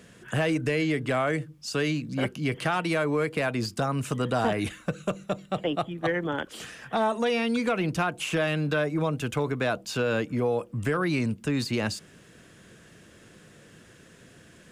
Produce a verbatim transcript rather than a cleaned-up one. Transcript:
Hey, there you go. See, your, your cardio workout is done for the day. Thank you very much. Uh, Leanne, you got in touch and uh, you wanted to talk about uh, your very enthusiastic